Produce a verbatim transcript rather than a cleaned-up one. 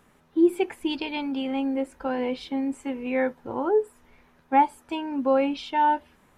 He succeeded in dealing this coalition severe blows, wresting Boishov